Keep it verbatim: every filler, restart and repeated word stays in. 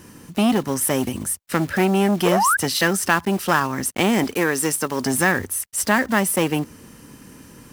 Beatable savings, from premium gifts to show-stopping flowers and irresistible desserts. Start by saving